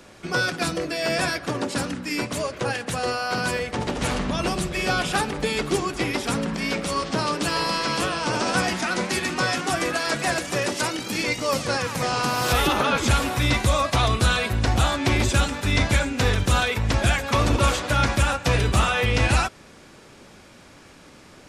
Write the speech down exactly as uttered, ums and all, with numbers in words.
মা কান্দে এখন শান্তি কোথায় পাই, কলম দিয়া শান্তি খুঁজি শান্তি কোথাও নাই, শান্তির মায়ের বইরা গেছে শান্তি কোথায় পাই, শান্তি কোথাও নাই, আমি শান্তি কেমনে পাই, এখন দশ টাকাতে ভাই।